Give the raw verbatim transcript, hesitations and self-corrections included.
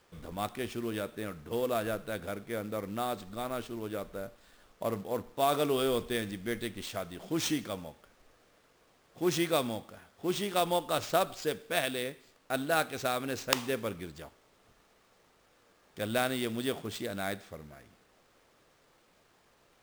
धमाके शुरू हो जाते हैं, ढोल आ जाता है घर के अंदर, नाच गाना शुरू हो जाता है और और पागल हुए होते हैं जी बेटे की शादी, खुशी का मौका, खुशी का मौका है, खुशी का मौका। सबसे पहले अल्लाह के सामने सजदे पर गिर जाओ कि अल्लाह ने ये मुझे खुशी अनायत फरमाई।